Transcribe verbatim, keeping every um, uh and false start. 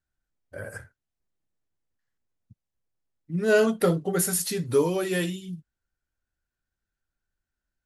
É. Não, então, comecei a assistir Dor e aí